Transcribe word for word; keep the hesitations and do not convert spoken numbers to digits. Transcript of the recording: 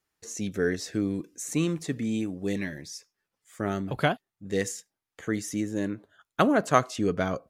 receivers who seem to be winners from okay. this preseason. I want to talk to you about